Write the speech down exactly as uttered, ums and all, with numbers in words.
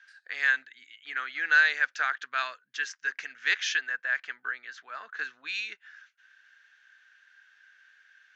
And y- you know, you and I have talked about just the conviction that that can bring as well, because we